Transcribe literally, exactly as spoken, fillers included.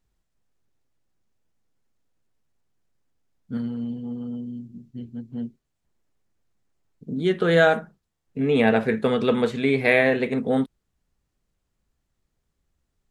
हम्म, हम्म, हम्म, ये तो यार नहीं आ रहा फिर तो, मतलब मछली है लेकिन कौन।